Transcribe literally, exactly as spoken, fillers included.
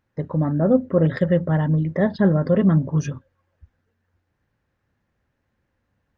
comandado por el jefe paramilitar Salvatore Mancuso.